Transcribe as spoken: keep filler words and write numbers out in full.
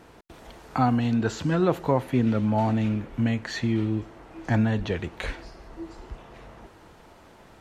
I mean, the smell of coffee in the morning makes you energetic.